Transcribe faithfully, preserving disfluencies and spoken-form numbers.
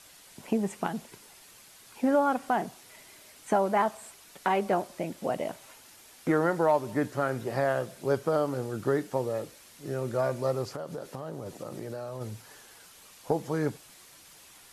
He was fun. He was a lot of fun. So that's, I don't think, what if. You remember all the good times you had with them, and we're grateful that, you know, God let us have that time with them, you know, and hopefully if